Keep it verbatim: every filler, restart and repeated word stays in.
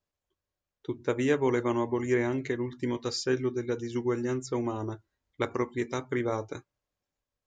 Tuttavia volevano abolire anche l'ultimo tassello della disuguaglianza umana: la proprietà privata.